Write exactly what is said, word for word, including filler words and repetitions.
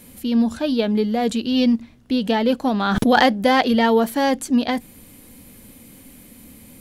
في مخيم للاجئين بغاليكوما، وأدى إلى وفاة مئات